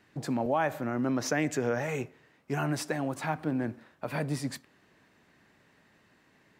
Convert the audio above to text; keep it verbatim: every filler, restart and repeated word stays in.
to my wife, and I remember saying to her, hey, you don't understand what's happened, and I've had this experience.